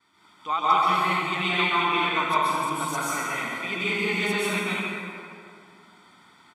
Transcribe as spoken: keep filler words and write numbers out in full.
तो आप देखेंगे ऑप्शन कर सकते हैं। ये धीरे धीरे